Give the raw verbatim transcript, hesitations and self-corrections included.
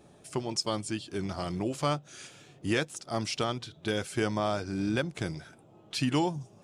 fünfundzwanzig in Hannover. Jetzt am Stand der Firma Lemken. Thilo,